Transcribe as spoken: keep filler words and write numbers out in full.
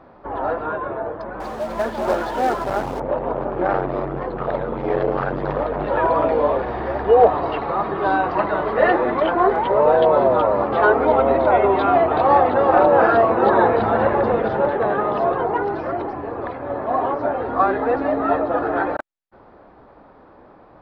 آره